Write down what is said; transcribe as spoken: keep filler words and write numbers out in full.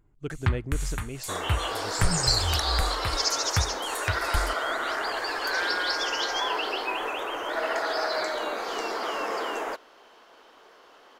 Look at the magnificent masonry.